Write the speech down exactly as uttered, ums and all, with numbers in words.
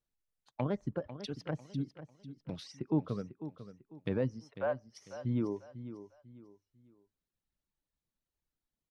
En vrai, c'est pas, tu vois, c'est pas si, bon, c'est haut quand même. Mais vas-y, c'est pas si haut.